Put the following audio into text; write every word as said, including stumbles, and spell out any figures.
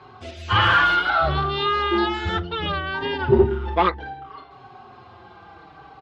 Bonk.